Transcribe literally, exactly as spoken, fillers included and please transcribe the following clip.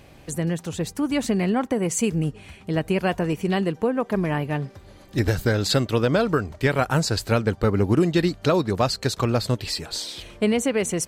Desde nuestros estudios en el norte de Sydney, en la tierra tradicional del pueblo Cameraygal. Y desde el centro de Melbourne, tierra ancestral del pueblo Gurungeri, Claudio Vázquez con las noticias. En S B S